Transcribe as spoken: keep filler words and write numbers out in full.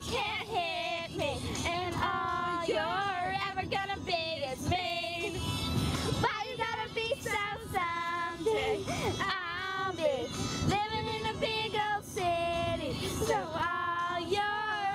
Can't hit me, and all you're ever gonna be is me. But you gotta be so someday. I'll be living in a big old city, so